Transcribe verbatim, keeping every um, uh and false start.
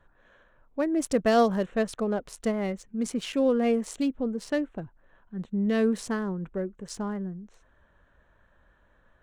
When Mister Bell had first gone upstairs, Missus Shaw lay asleep on the sofa, and no sound broke the silence.